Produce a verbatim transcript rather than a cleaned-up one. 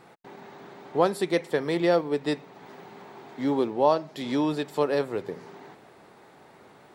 Once you get familiar with it, you will want to use it for everything.